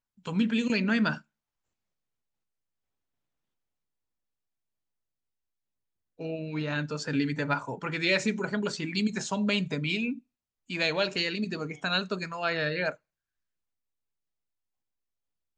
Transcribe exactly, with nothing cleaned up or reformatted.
Dos mil películas y no hay más. Uy, ya, entonces el límite es bajo. Porque te iba a decir, por ejemplo, si el límite son veinte mil, y da igual que haya límite porque es tan alto que no vaya a llegar.